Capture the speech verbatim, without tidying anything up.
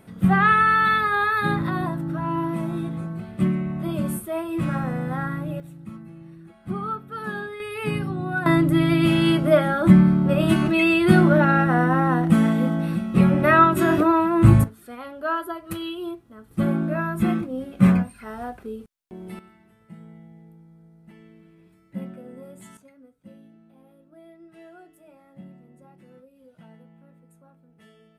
Five pride, they saved my life. Hopefully one day they'll make me the wife. You now to home to fangirls like me. Now fangirls like me are happy. Nicholas, Timothy, Edwin, Rudan, even Zachary, you are the perfect swap for me.